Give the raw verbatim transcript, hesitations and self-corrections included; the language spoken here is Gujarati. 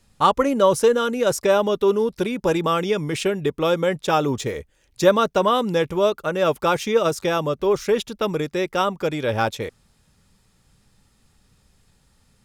આપણી નૌસેનાની અસ્કયામતોનું ત્રિપરિમાણીય મિશન ડિપ્લોયમેન્ટ ચાલુ છે, જેમાં તમામ નેટવર્ક અને અવકાશીય અસ્કયામતો શ્રેષ્ઠતમ રીતે કામ કરી રહ્યા છે.